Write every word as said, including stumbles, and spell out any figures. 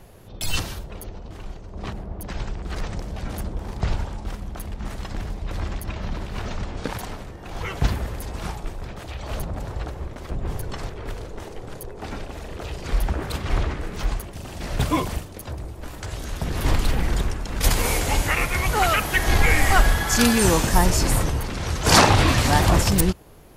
自由を開始する私の